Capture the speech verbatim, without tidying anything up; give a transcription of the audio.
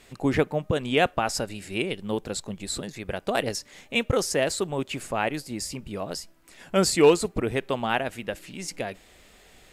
cuja companhia passa a viver, noutras condições vibratórias, em processos multifários de simbiose. Ansioso por retomar a vida física,